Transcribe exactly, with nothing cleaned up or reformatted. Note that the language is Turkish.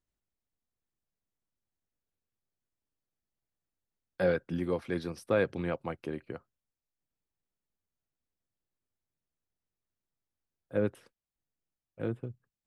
Evet, League of Legends'da hep bunu yapmak gerekiyor. Evet. Evet, evet.